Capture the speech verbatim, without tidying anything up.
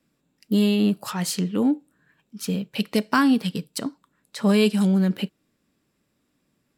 이 과실로 이제 백 대 빵이 되겠죠. 저의 경우는 백